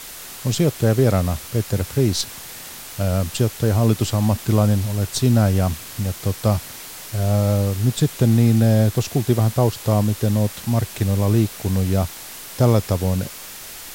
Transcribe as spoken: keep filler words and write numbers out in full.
On sijoittajavieraana Peter Friis. Sijoittaja hallitusammattilainen olet sinä ja, ja tota, ää, nyt sitten niin tuossa kuultiin vähän taustaa, miten olet markkinoilla liikkunut ja tällä tavoin